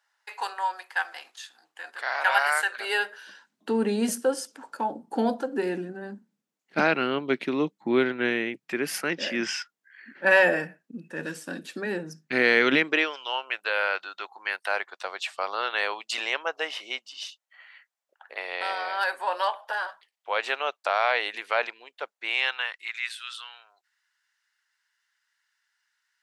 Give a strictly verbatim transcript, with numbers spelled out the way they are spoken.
economicamente, entendeu? Caraca. Ela recebia turistas por conta dele, né? Caramba, que loucura, né? Interessante é. isso. É, interessante mesmo. É, eu lembrei o nome da, do documentário que eu tava te falando, é O Dilema das Redes. É, ah, eu vou anotar. Pode anotar, ele vale muito a pena. Eles usam